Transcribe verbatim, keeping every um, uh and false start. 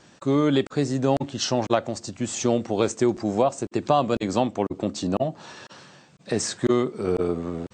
que les présidents qui changent la Constitution pour rester au pouvoir, ce n'était pas un bon exemple pour le continent. Est-ce que euh,